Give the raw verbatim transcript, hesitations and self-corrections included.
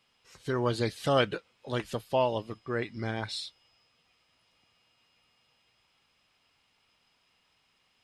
There was a thud like the fall of a great mass.